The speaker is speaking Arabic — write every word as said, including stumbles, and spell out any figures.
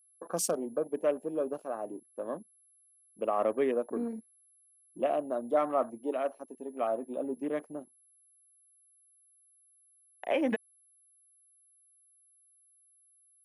كسر الباب بتاع الفيلا ودخل عليه، تمام، بالعربيه ده كله. امم لقى ان قام جه عمرو عبد الجليل قاعد حاطط رجل على رجل، قال له دي ركنه. ايه ده؟